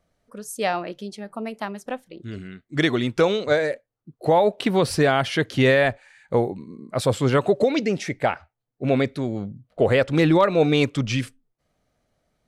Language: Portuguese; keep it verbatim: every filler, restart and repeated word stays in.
crucial aí que a gente vai comentar mais pra frente. Uhum. Grigoli, então, é, qual que você acha que é a sua sugestão? Como identificar o momento correto, o melhor momento de